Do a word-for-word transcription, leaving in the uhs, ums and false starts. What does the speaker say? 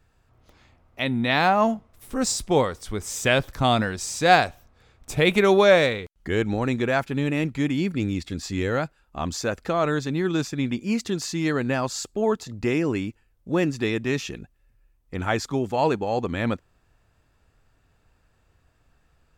And now for sports with Seth Connors. Seth, take it away. Good morning, good afternoon, and good evening, Eastern Sierra. I'm Seth Connors, and you're listening to Eastern Sierra Now Sports Daily, Wednesday edition. In high school volleyball, the Mammoth